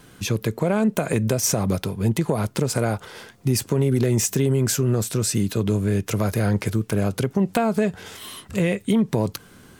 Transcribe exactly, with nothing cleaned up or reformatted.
diciotto e quaranta, e da sabato ventiquattro sarà disponibile in streaming sul nostro sito, dove trovate anche tutte le altre puntate, e in podcast